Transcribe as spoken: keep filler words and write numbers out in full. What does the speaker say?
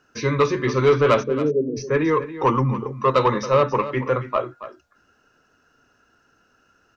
en dos episodios de la serie de misterio Columbo, protagonizada por Peter Falk.